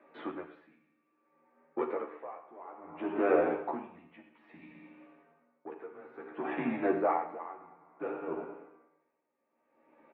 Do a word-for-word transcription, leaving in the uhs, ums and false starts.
نفسي وترفعت عن جداه كل جبسي وتماسكت حين زعزعني الدهر